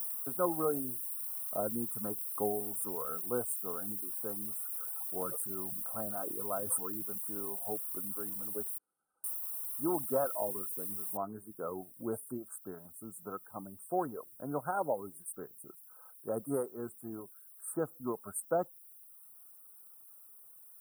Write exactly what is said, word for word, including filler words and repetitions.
there's no really uh, need to make goals or lists or any of these things, or to plan out your life, or even to hope and dream and wish. You will get all those things as long as you go with the experiences that are coming for you. And you'll have all those experiences. The idea is to shift your perspective